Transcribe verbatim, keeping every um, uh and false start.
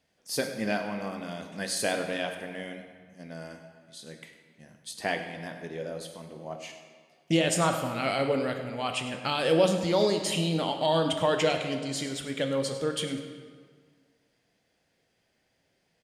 Sent me that one on a nice Saturday afternoon, and uh, he's like, yeah, just tagged me in that video. That was fun to watch. Yeah, it's not fun. I, I wouldn't recommend watching it. Uh, it wasn't the only teen armed carjacking in D C this weekend. There was a thirteen